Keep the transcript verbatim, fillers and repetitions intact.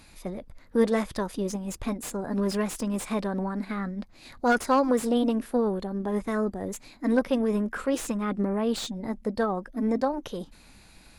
Philip, who had left off using his pencil and was resting his head on one hand, while Tom was leaning forward on both elbows and looking with increasing admiration at the dog and the donkey.